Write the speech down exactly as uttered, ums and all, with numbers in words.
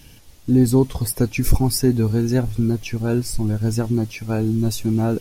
Les autres statuts français de réserves naturelles sont les réserves naturelles nationales